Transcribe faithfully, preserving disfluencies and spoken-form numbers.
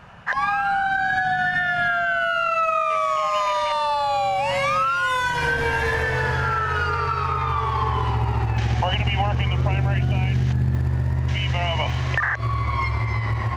We're going to be working the primary side.